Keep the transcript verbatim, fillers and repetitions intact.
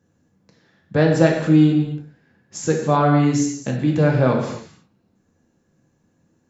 Benzac Cream Sigvaris and Vitahealth